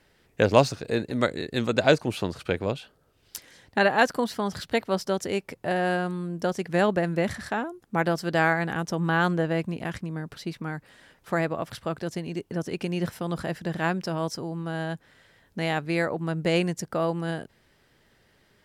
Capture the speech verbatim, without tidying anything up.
Ja, dat is lastig. En, maar en wat de uitkomst van het gesprek was? Nou, de uitkomst van het gesprek was dat ik, um, dat ik wel ben weggegaan. Maar dat we daar een aantal maanden, weet ik niet, eigenlijk niet meer precies, maar voor hebben afgesproken. Dat, in ieder, dat ik in ieder geval nog even de ruimte had om uh, nou ja, weer op mijn benen te komen.